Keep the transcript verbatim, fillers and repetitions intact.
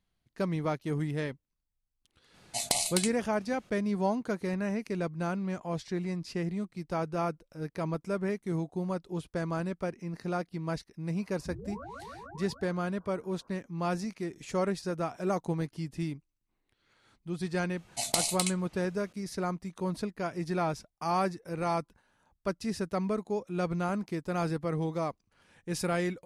कमी वाक़ हुई है। वज़ीर ख़ारजा पेनी वोंग का कहना है कि लबनान में ऑस्ट्रेलियन शहरियों की तादाद का मतलब है कि हुकूमत उस पैमाने पर इनखला की मश्क नहीं कर सकती जिस पैमाने पर उसने माजी के शोरश ज़दा इलाकों में की थी। दूसरी जानिब अक़वाम मुत्तहिदा की सलामती कौंसिल का इजलास आज रात पच्चीस सितंबर को लबनान के तनाज़े पर होगा। इसराइल